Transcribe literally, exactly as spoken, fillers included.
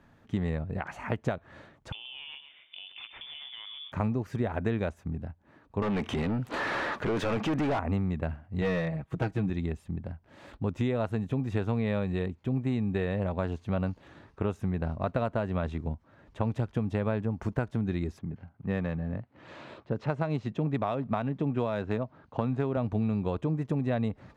느낌이에요. 야, 살짝 강독수리 아들 같습니다. 그런 느낌. 그리고 저는 큐디가 아닙니다. 예, 부탁 좀 드리겠습니다. 뭐 뒤에 가서 이제 쫑디 죄송해요. 이제 쫑디인데 라고 하셨지만은 그렇습니다. 왔다 갔다 하지 마시고 정착 좀 제발 좀 부탁 좀 드리겠습니다. 네네네네. 자, 차상희 씨, 쫑디 마을, 마늘쫑 좋아하세요? 건새우랑 볶는 거. 쫑디 쫑디 하니